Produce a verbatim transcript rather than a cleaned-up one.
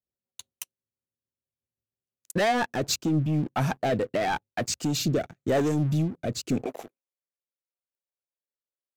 ɗaya a cikin biyu a haɗa da ɗaya a cikin shida ya zama biyu a cikin uku.